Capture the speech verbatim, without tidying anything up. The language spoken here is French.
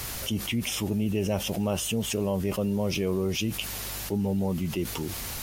L'altitude fournit des informations sur l'environnement géologique au moment du dépôt.